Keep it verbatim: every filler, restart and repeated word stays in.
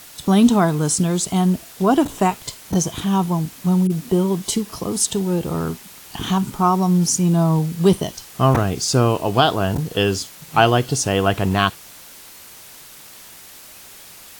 explain to our listeners, and what effect does it have when, when we build too close to it or have problems, you know, with it? All right. So a wetland is, I like to say, like a nat-